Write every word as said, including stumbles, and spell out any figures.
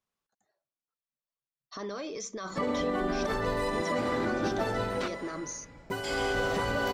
Hanoi ist nach Ho Chi Minh Stadt die zweitgrößte Stadt Vietnams.